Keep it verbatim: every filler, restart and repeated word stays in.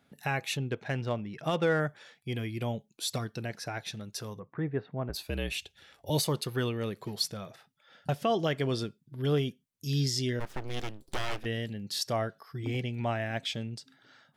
action depends on the other. You know, you don't start the next action until the previous one is finished. All sorts of really, really cool stuff. I felt like it was a really easier for me to dive in and start creating my actions